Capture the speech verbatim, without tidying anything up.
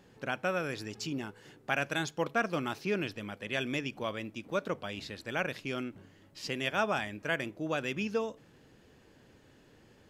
tratada desde China para transportar donaciones de material médico a veinticuatro países de la región, se negaba a entrar en Cuba debido